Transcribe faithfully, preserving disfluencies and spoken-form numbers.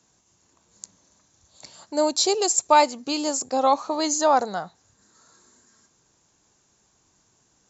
научили спать billys гороховые зерна